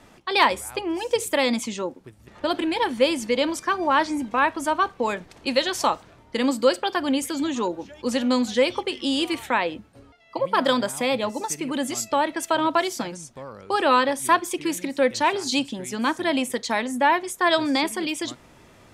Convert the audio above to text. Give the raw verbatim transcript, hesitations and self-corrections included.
Aliás, tem muita estreia nesse jogo. Pela primeira vez, veremos carruagens e barcos a vapor. E veja só, teremos dois protagonistas no jogo, os irmãos Jacob e Eve Fry. Como padrão da série, algumas figuras históricas farão aparições. Por ora, sabe-se que o escritor Charles Dickens e o naturalista Charles Darwin estarão nessa lista de